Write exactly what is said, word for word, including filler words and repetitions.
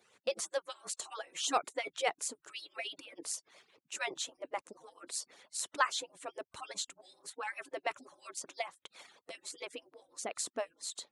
Into the vast hollow shot their jets of green radiance, drenching the metal hordes, splashing from the polished walls wherever the metal hordes had left those living walls exposed.